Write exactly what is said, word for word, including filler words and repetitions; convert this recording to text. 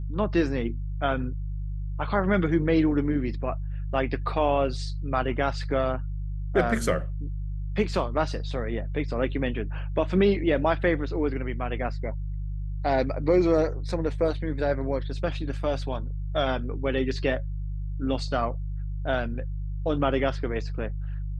not Disney. Um, I can't remember who made all the movies, but like the Cars, Madagascar. Yeah, um, Pixar. Pixar, that's it. Sorry, yeah, Pixar, like you mentioned. But for me, yeah, my favorite is always going to be Madagascar. Um, those were some of the first movies I ever watched, especially the first one, um, where they just get lost out um, on Madagascar, basically.